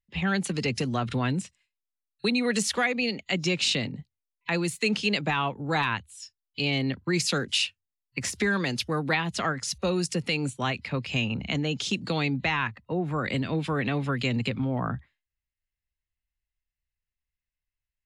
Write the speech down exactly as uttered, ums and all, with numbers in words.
parents of addicted loved ones. When you were describing addiction, I was thinking about rats in research experiments where rats are exposed to things like cocaine and they keep going back over and over and over again to get more.